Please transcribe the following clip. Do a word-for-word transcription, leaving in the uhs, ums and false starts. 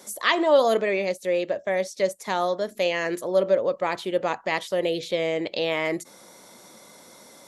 I know a little bit of your history, but first just tell the fans a little bit of what brought you to Ba- Bachelor Nation and